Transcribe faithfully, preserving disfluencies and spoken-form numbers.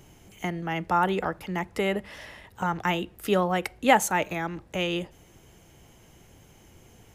and my body are connected. Um, I feel like, yes, I am a